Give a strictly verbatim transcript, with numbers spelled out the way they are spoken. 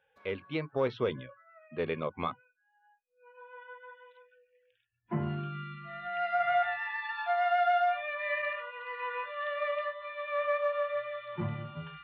El tiempo es sueño, de Lenormand.